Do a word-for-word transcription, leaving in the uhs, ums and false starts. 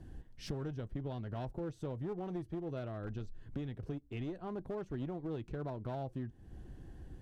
shortage of people on the golf course. So if you're one of these people that are just being a complete idiot on the course where you don't really care about golf, you're